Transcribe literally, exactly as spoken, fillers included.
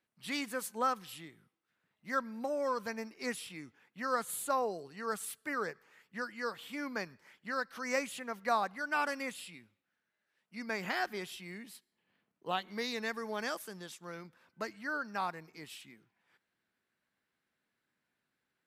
Jesus loves you. You're more than an issue. You're a soul. You're a spirit. You're, you're human. You're a creation of God. You're not an issue. You may have issues like me and everyone else in this room, but you're not an issue.